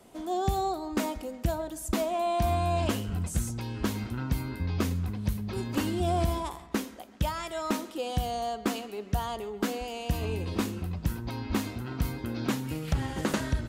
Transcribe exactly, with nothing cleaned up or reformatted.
Balloon that can go to space with the air, like I don't care, baby, by the way. Because I'm